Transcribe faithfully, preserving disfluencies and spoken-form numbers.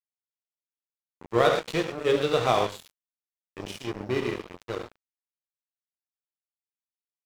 brought the kitten into the house, and she immediately killed it.